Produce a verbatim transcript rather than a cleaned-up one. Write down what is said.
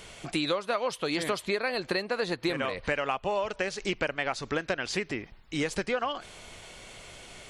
veintidós de agosto y sí. estos cierran el treinta de septiembre. Pero, pero Laporte es hiper mega suplente en el City y este tío no.